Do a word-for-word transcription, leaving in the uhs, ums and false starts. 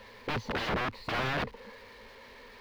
This backside.